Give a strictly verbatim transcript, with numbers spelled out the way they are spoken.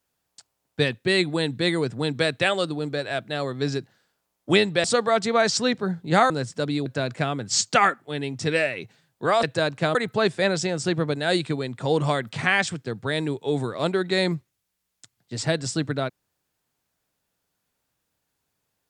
Bet big, win bigger with WynnBET. Download the WynnBET app now or visit WynnBET. So brought to you by Sleeper. You heard that's W dot com and start winning today. We're on dot com. Already play fantasy on Sleeper, but now you can win cold hard cash with their brand new over under game. Just head to sleeper dot com.